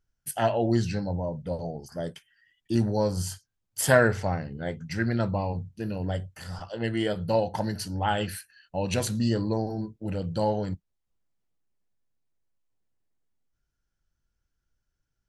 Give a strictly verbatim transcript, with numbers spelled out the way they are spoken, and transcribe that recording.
I always dream about dolls. Like it was terrifying. Like dreaming about, you know, like maybe a doll coming to life or just be alone with a doll. And